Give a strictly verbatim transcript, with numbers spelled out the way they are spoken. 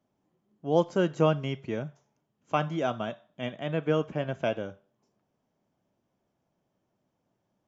Walter John Napier Fandi Ahmad and Annabel Pennefather